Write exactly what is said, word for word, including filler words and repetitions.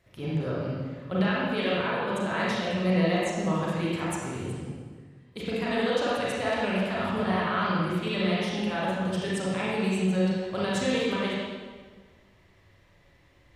gehen würden. Und dann wären alle unsere Einschränkungen in der letzten Woche für die Katz gewesen. Ich bin keine Wirtschaftsexpertin und ich kann auch nur erahnen, wie viele Menschen gerade auf Unterstützung angewiesen sind. Und natürlich mache ich